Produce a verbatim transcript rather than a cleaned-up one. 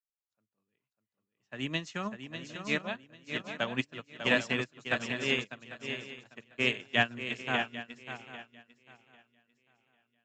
esa dimensión, esa dimensión guerra, y el protagonista lo que quiere hacer es justamente hacer que ya empieza